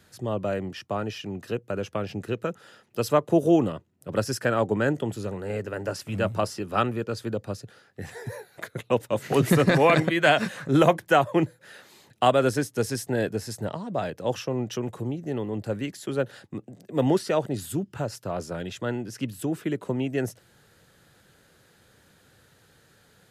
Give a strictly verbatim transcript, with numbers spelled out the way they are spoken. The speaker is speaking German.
Das Mal beim spanischen Grippe, bei der spanischen Grippe. Das war Corona. Aber das ist kein Argument, um zu sagen, nee, wenn das wieder passiert, wann wird das wieder passieren? Klopf auf Holz, morgen wieder Lockdown. Aber das ist, das ist, eine, das ist eine Arbeit, auch schon, schon Comedian und unterwegs zu sein. Man muss ja auch nicht Superstar sein. Ich meine, es gibt so viele Comedians,